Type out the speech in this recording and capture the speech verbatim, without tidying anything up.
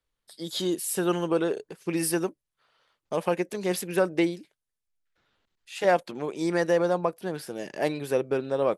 iki sezonunu böyle full izledim. Sonra fark ettim ki hepsi güzel değil. Şey yaptım. Bu IMDb'den baktım hepsine. En güzel bölümlere bak.